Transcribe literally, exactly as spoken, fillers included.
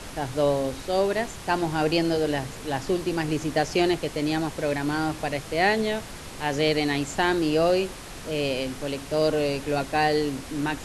estas dos obras. Estamos abriendo las, las últimas licitaciones que teníamos programadas para este año. Ayer en AISAM y hoy eh, el colector eh, cloacal Max